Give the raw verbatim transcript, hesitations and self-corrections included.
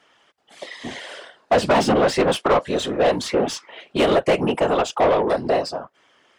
Es basa en les seves pròpies vivències i en la tècnica de l'escola holandesa.